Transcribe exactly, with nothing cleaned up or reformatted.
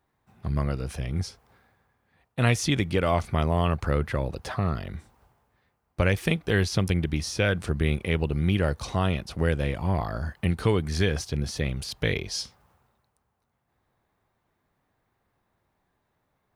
among other things. And I see the get off my lawn approach all the time. But I think there's something to be said for being able to meet our clients where they are and coexist in the same space.